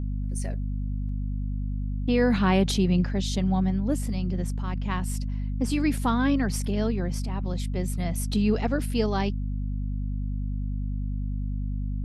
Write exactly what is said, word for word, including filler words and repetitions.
episode. Dear high-achieving Christian woman listening to this podcast, as you refine or scale your established business, do you ever feel like